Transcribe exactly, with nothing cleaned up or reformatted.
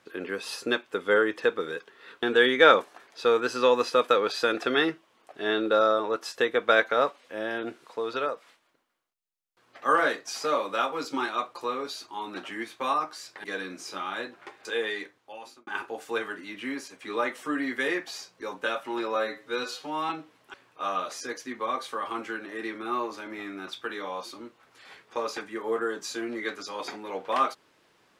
and just snip the very tip of it. And there you go. So this is all the stuff that was sent to me, and uh, let's take it back up and close it up. Alright, so that was my up close on the juice box. Get inside. It's a awesome apple flavored e-juice. If you like fruity vapes, you'll definitely like this one. Uh, sixty bucks for one hundred eighty mils. I mean, that's pretty awesome. Plus, if you order it soon, you get this awesome little box.